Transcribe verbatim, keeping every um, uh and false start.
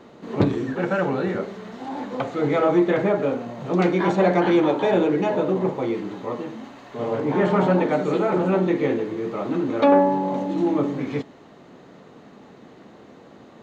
Prefere quello da dire. Perquè jo l'ho vist tres febles. Home, aquí que serà que traiem el pere de l'uneta, tots els països. I que són de catorze, no són d'aquella. Però no em dirà. Som una friquista.